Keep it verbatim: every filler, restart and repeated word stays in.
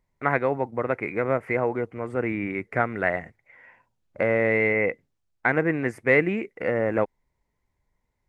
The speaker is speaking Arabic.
انا هجاوبك برضك اجابه فيها وجهه نظري كامله يعني. آه، انا بالنسبه لي، آه، لو